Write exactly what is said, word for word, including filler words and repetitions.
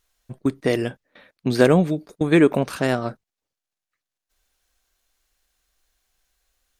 Coutelle, nous allons vous prouver le contraire.